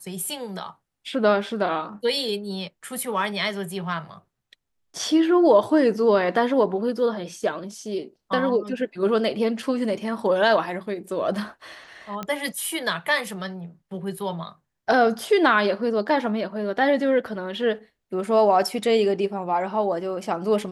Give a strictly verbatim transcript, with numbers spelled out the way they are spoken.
随性的，是的，是的。所以你出去玩儿你爱做计划吗？其实我会做哎，但是我不会做的很详细。但是我就哦是比如说哪天出去哪天回来，我还是会做的。哦，但是去哪儿干什么你不会做吗？呃，去哪儿也会做，干什么也会做，但是就是可能是，比如说我要去这一个地方玩儿然后我就想做什么。